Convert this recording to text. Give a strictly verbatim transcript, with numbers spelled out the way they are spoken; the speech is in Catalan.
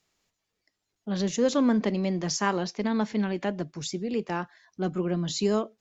Les ajudes al manteniment de sales tenen la finalitat de possibilitar la programació